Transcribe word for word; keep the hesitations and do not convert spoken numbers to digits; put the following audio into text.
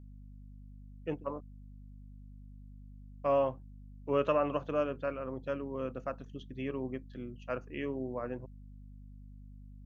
انت عملت- اه. وطبعا رحت بقى بتاع الالوميتال ودفعت فلوس كتير وجبت مش عارف ايه وبعدين